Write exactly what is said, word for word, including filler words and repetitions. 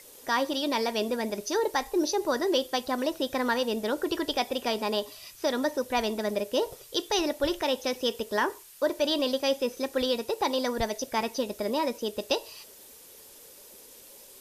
காய்கறியும் நல்லா வெந்து வந்துருச்சு. ஒரு பத்து நிமிஷம் போதும், வெயிட் வைக்காமலே சீக்கிரமாகவே வெந்துடும். குட்டி குட்டி கத்திரிக்காய் தானே, ஸோ ரொம்ப சூப்பராக வெந்து வந்திருக்கு. இப்போ இதில் புளி கரைச்சல் சேர்த்துக்கலாம். ஒரு பெரிய நெல்லிக்காய் சைஸில் புளி எடுத்து தண்ணியில் ஊற வச்சு கரைச்சி எடுத்துருந்தேன், அதை சேர்த்துட்டு